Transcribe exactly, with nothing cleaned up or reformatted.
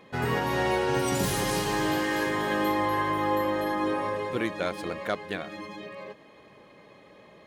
Berita selengkapnya.